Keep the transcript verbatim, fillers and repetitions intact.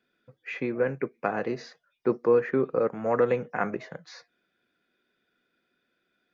She went to Paris to pursue her modeling ambitions.